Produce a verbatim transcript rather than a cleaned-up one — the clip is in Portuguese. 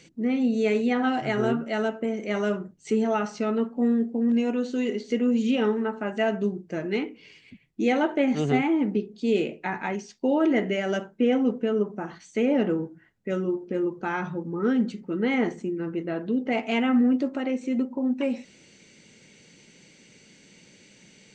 né? E aí ela, ela, Uhum. ela, pe- ela se relaciona com, com um neurocirurgião na fase adulta, né? E ela Uhum. percebe que a, a escolha dela pelo, pelo parceiro, pelo, pelo par romântico, né? Assim, na vida adulta, era muito parecido com o perfil